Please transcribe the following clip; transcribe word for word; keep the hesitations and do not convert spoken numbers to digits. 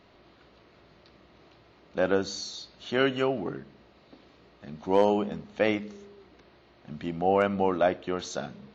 Let us hear your word and grow in faith and be more and more like your Son,